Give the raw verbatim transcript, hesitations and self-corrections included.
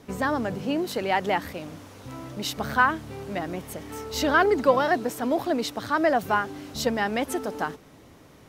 מיזם המדהים של יד לאחים. משפחה מאמצת. שירן מתגוררת בסמוך למשפחה מלווה שמאמצת אותה.